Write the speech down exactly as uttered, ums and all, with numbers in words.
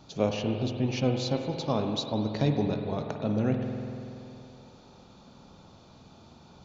This version has been shown several times on the cable network American.